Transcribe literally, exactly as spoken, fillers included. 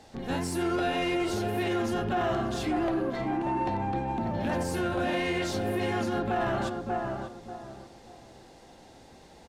That's the way she feels about you. That's the way she feels about you.